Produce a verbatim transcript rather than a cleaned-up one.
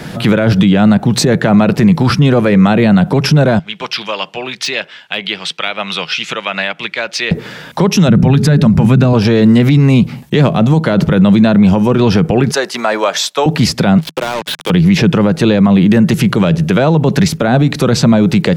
Vraždy Jána Kuciaka, Martiny Kušnírovej, Mariana Kočnera vypočúvala polícia aj k jeho správam zo šifrovanej aplikácie. Kočner policajtom povedal, že je nevinný. Jeho advokát pred novinármi hovoril, že policajti majú až stovky strán správ, z ktorých vyšetrovatelia mali identifikovať dve alebo tri správy, ktoré sa majú týkať